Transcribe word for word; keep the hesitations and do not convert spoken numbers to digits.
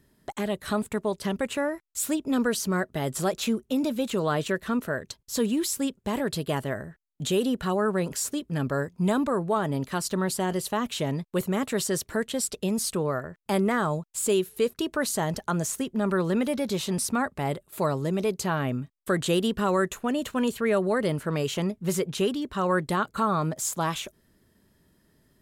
At a comfortable temperature, Sleep Number Smart Beds let you individualize your comfort so you sleep better together. J D Power ranks Sleep Number number one in customer satisfaction with mattresses purchased in-store. And now, save fifty percent on the Sleep Number Limited Edition Smart Bed for a limited time. For J D Power twenty twenty-three award information, visit j d power dot com slash